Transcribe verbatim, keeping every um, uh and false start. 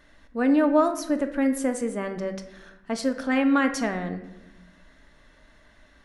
When your waltz with the princess is ended, I shall claim my turn.